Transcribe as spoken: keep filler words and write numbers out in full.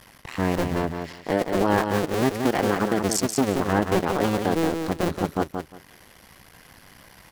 حالها. ونذكر أن عدد السفن العابرة أيضا قد انخفض.